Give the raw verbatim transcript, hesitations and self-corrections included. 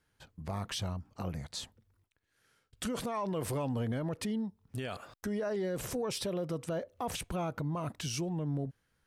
waakzaam, alert. Terug naar andere veranderingen, Martien. Ja. Kun jij je voorstellen dat wij afspraken maakten zonder mobiel